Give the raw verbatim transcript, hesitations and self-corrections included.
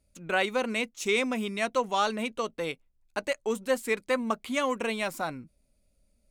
Driver ਨੇ ਛੇ ਮਹੀਨਿਆਂ ਤੋਂ ਵਾਲ ਨਹੀਂ ਧੋਤੇ ਅਤੇ ਉਸ ਦੇ ਸਿਰ 'ਤੇ ਮੱਖੀਆਂ ਉੱਡ ਰਹੀਆਂ ਸਨ।